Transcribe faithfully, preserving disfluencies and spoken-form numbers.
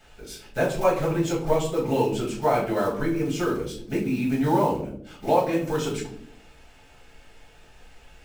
That's why companies across the globe subscribe to our premium service, maybe even your own. Log in for subscription.